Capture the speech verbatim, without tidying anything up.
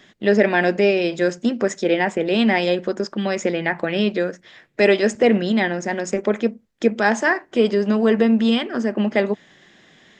Los hermanos de Justin pues quieren a Selena y hay fotos como de Selena con ellos, pero ellos terminan, o sea, no sé por qué, qué pasa, que ellos no vuelven bien, o sea, como que algo